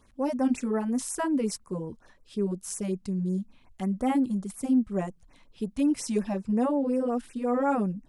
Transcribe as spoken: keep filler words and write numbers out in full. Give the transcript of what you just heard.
"Why don't you run a Sunday school?" he would say to me, and then in the same breath, "He thinks you have no will of your own."